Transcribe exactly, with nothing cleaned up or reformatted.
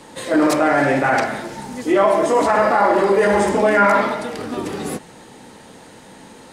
Ano matangan ni tayo? Iyo, so sana tao, yung hindi mo sa tunga